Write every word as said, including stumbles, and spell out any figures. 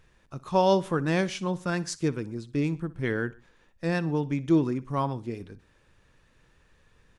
A call for National Thanksgiving is being prepared and will be duly promulgated.